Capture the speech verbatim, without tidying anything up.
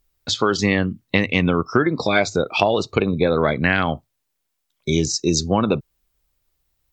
transfers in, and, and the recruiting class that Hall is putting together right now is is one of the